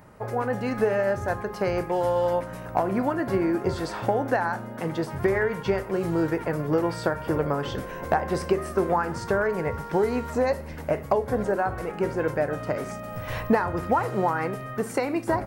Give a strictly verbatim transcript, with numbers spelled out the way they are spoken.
You don't want to do this at the table. All you want to do is just hold that and just very gently move it in little circular motion. That just gets the wine stirring and it breathes it, it opens it up, and it gives it a better taste. Now with white wine, the same exact